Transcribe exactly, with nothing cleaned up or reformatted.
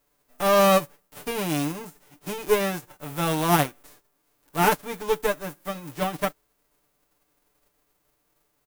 of kings. He is the light. Last week we looked at this from John chapter